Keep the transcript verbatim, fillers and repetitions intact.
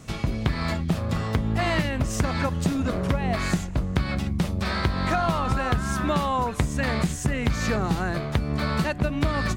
and suck up to the press, cause that small sensation that the mugs